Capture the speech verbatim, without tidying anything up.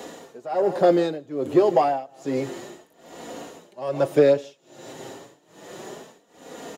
is I will come in and do a gill biopsy on the fish.